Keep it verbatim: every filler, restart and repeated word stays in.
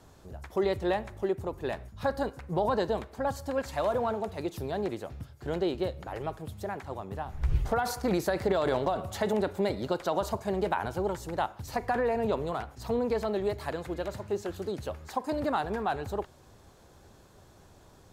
폴리에틸렌, 폴리프로필렌, 하여튼 뭐가 되든 플라스틱을 재활용하는 건 되게 중요한 일이죠. 그런데 이게 말만큼 쉽진 않다고 합니다. 플라스틱 리사이클이 어려운 건 최종 제품에 이것저것 섞여있는 게 많아서 그렇습니다. 색깔을 내는 염료나 성능 개선을 위해 다른 소재가 섞여 있을 수도 있죠. 섞여 있는 게 많으면 많을수록